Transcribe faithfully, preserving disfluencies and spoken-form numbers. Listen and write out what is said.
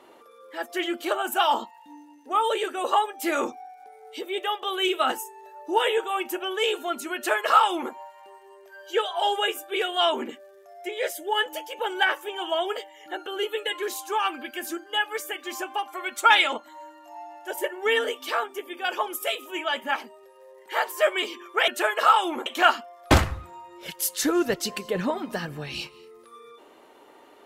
After you kill us all, where will you go home to? If you don't believe us, who are you going to believe once you return home? You'll always be alone. Do you just want to keep on laughing alone and believing that you're strong because you never set yourself up for betrayal? Does it really count if you got home safely like that? Answer me! Return home! It's true that you could get home that way.